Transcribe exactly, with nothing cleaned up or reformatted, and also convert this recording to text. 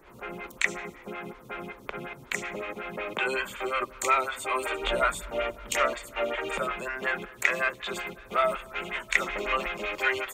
Do it for the blocks, so it's just trust. Something in the air, just about me. Something like the dreams.